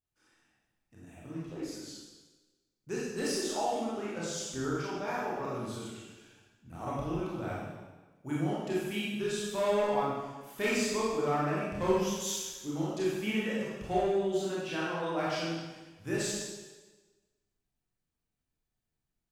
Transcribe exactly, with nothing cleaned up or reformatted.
in the heavenly places. This, this is ultimately a spiritual battle, brothers and sisters, not a political battle. We won't defeat this foe on Facebook with our many posts. We won't defeat it at the polls in a general election. This